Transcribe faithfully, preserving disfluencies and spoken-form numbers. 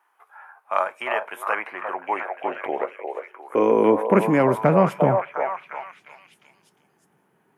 или представителей другой культуры. Впрочем, я уже сказал, что